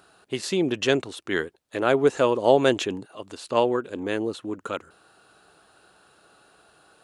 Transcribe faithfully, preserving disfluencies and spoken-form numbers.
He seemed a gentle spirit, and I withheld all mention of the stalwart and manless woodcutter.